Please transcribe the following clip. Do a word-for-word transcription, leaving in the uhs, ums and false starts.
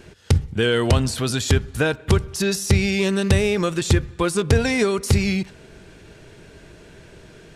There once was a ship that put to sea, and the name of the ship was the Billy O T.